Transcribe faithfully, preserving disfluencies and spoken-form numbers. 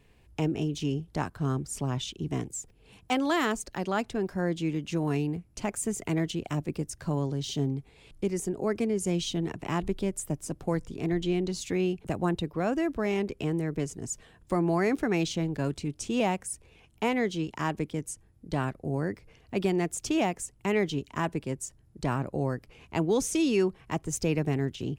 mag.com slash events. And last, I'd like to encourage you to join Texas Energy Advocates Coalition. It is an organization of advocates that support the energy industry that want to grow their brand and their business. For more information, go to t x energy advocates dot org. Again, that's t x energy advocates dot org. And we'll see you at the State of Energy.